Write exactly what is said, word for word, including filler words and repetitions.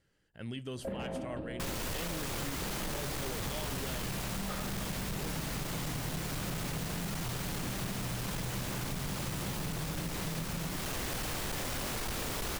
and leave those five-star ratings and reviews. Go a long way.